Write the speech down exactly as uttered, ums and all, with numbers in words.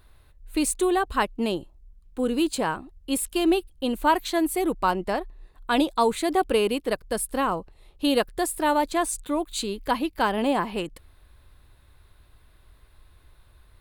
Fistula फाटणे, पूर्वीच्या ischaemic इंफार्क्शनचे रूपांतर आणि औषधप्रेरित रक्तस्त्राव ही रक्तस्त्रावाच्या स्ट्रोकची काही कारणे आहेत.